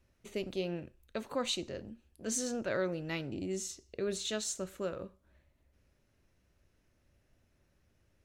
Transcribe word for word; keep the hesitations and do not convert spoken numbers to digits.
thinking, of course she did. This isn't the early nineties. It was just the flu.